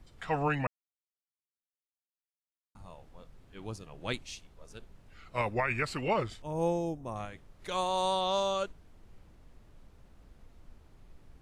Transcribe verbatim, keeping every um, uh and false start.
covering my... Oh, what? It wasn't a white sheet, was it? Uh, why, yes it was. Oh my God.